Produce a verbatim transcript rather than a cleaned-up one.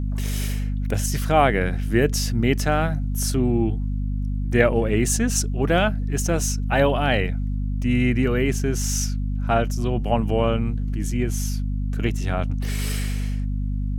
Das ist die Frage. Wird Meta zu der Oasis oder ist das I O I, die die Oasis halt so bauen wollen, wie sie es für richtig halten?